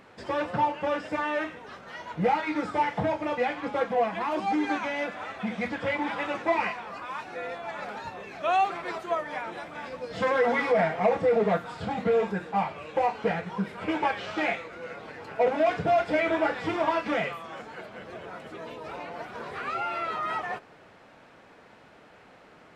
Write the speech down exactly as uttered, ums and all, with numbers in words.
First come, first serve. Y'all need to start clumping up. Y'all need to start doing house views again. You get your tables in the front. Go, Victoria. Sorry, where you at? Our tables are two bills and up. Fuck that. This is too much shit. Awards board tables are two hundred.